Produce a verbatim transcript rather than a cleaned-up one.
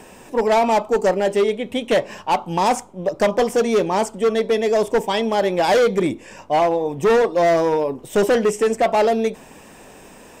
programme आपको करना चाहिए कि ठीक है आप मास्क कंपलसरी है, मास्क जो नहीं पहनेगा उसको फाइन मारेंगे, आई एग्री, जो सोशल डिस्टेंस का पालन नहीं